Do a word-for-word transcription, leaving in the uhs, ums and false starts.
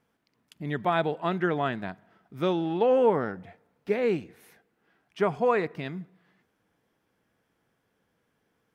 In your Bible, underline that. The Lord gave Jehoiakim